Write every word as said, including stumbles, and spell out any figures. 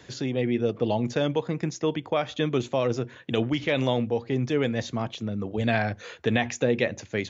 Obviously, maybe the, the long-term booking can still be questioned, but as far as a you know weekend-long booking, doing this match and then the winner the next day getting to face